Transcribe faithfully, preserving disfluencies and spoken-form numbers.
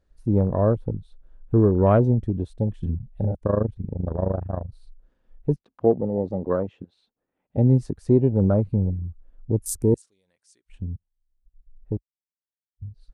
the young Arthurs, who were rising to distinction and authority in the lower house. His deportment was ungracious, and he succeeded in making them, with scarcely an exception, his enemies.